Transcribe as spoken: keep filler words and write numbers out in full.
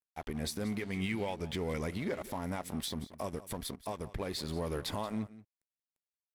happiness, them giving you all the joy. Like, you got to find that from some other from some other places, whether it's hunting,